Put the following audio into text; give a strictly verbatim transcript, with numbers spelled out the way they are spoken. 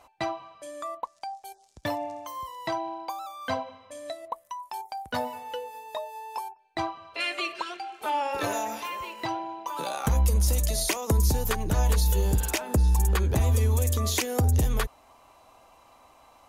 Take your soul into the night sphere, but maybe we can chill in my